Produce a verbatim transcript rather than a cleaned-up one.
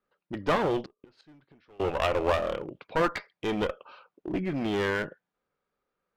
McDonald assumed control of Idlewild Park in Ligonier